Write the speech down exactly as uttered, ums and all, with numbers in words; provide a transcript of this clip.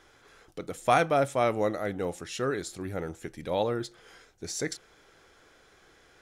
But the five by five one I know for sure is three hundred fifty dollars. The six